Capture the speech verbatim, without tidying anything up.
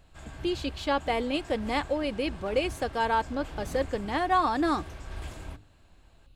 दी शिक्षा पैह्‌लें कन्नै होए दे बड़े सकारात्मक असर कन्नै र्‌हान आं।